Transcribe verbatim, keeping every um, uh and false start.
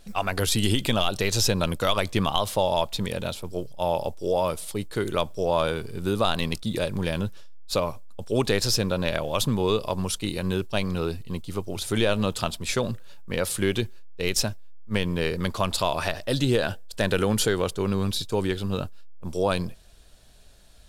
Og man kan jo sige, at helt generelt datacenterne gør rigtig meget for at optimere deres forbrug, og, og bruger frikøl og bruger vedvarende energi og alt muligt andet. Så at bruge datacenterne er jo også en måde at måske at nedbringe noget energiforbrug. Selvfølgelig er der noget transmission med at flytte data, men, men kontra at have alle de her standalone server stående uden til store virksomheder, som bruger en